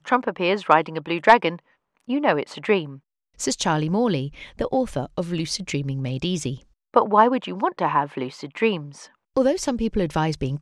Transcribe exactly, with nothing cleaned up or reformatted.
Trump appears riding a blue dragon. You know it's a dream, says Charlie Morley, the author of Lucid Dreaming Made Easy. But why would you want to have lucid dreams? Although some people advise being